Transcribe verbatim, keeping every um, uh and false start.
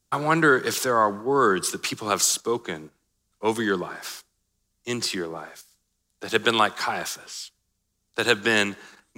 I wonder if there are words that people have spoken over your life, into your life, that have been like Caiaphas, that have been